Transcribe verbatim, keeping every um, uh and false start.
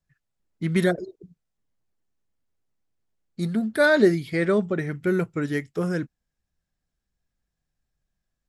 Y mira, y nunca le dijeron, por ejemplo, en los proyectos del...